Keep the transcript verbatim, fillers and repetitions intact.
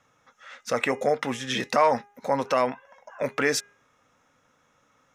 Só que eu compro de digital quando tá um preço